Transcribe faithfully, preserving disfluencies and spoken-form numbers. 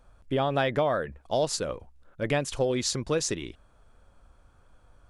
Be on thy guard, also, against holy simplicity.